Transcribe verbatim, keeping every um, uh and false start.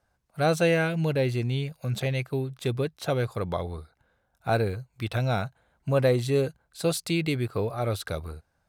राजाया मोदायजोनि अनसायनायखौ जोबोद साबायखर बावो आरो बिथाङा मोदायजो षष्ठी देवीखौ आरज गाबो।